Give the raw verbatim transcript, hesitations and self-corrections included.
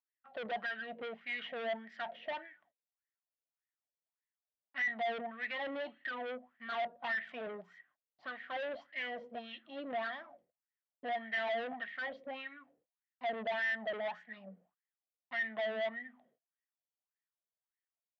to the W coefficient section. And then we're gonna need to note our fields. So first is the email, then down the first name, and then the last name. And then